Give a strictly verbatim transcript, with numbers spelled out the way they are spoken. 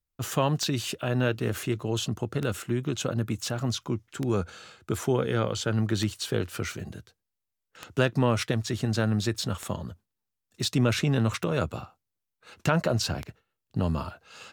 formt sich einer der vier großen Propellerflügel zu einer bizarren Skulptur, bevor er aus seinem Gesichtsfeld verschwindet. Blackmore stemmt sich in seinem Sitz nach vorne. Ist die Maschine noch steuerbar? Tankanzeige: normal.